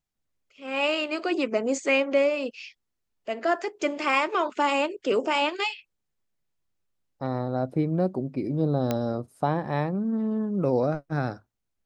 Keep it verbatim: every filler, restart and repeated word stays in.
Hay, nếu có dịp bạn đi xem đi. Bạn có thích trinh thám không? Phá án, kiểu phá án đấy. À là phim nó cũng kiểu như là phá án đồ á hả?